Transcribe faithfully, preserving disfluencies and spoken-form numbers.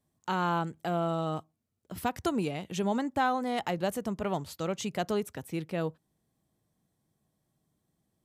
A uh, faktom je, že momentálne aj v dvadsiatom prvom storočí katolícka cirkev